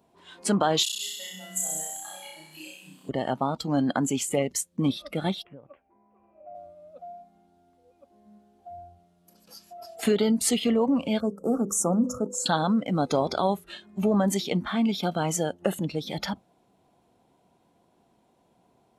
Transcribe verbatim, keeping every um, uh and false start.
Zum Beispiel, wenn man seinen eigenen Wegen oder Erwartungen an sich selbst nicht gerecht wird. Für den Psychologen Erik Erikson tritt Scham immer dort auf, wo man sich in peinlicher Weise öffentlich ertappt.